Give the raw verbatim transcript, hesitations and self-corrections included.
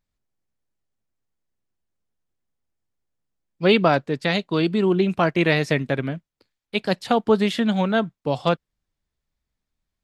वही बात है, चाहे कोई भी रूलिंग पार्टी रहे सेंटर में, एक अच्छा ओपोजिशन होना बहुत